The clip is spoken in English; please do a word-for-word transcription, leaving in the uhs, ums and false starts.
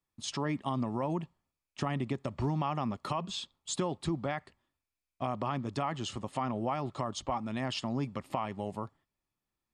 straight on the road, trying to get the broom out on the Cubs. Still two back uh, behind the Dodgers for the final wild card spot in the National League, but five over.